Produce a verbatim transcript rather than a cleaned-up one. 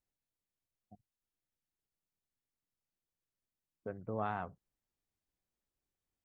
ส่วนตัว